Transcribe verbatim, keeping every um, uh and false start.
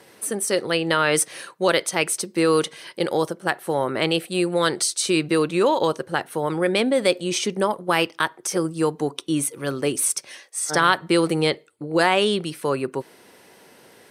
and certainly knows what it takes to build an author platform. And if you want to build your author platform, remember that you should not wait until your book is released. Start right. building it way before your book